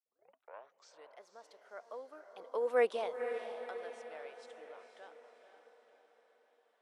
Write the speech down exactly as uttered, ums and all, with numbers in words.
Accident as must occur over and over again, unless Mary is to be locked up.